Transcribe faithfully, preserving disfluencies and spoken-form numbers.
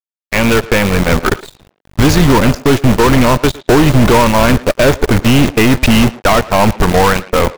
and their family members. Visit your installation voting office, or you can go online to f v a p dot com for more info.